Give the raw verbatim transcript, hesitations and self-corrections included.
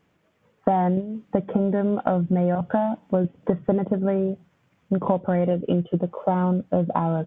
Then, the Kingdom of Majorca was definitively incorporated into the Crown of Aragon.